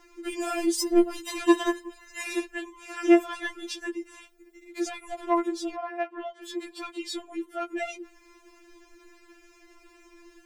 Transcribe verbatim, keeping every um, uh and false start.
Because I have brought this in Kentucky, so we've got made.